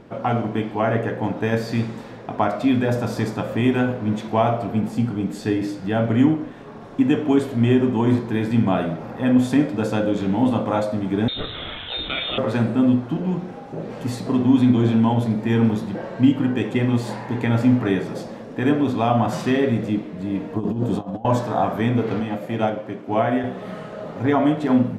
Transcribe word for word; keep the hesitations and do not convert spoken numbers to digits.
agropecuária que acontece a partir desta sexta-feira, vinte e quatro, vinte e cinco, vinte e seis de abril, e depois primeiro, dois e três de maio. É no centro da cidade de Dois Irmãos, na Praça do Imigrante, apresentando tudo que se produz em Dois Irmãos em termos de micro e pequenos, pequenas empresas. Teremos lá uma série de, de produtos à mostra, à venda também, a feira agropecuária. Realmente é um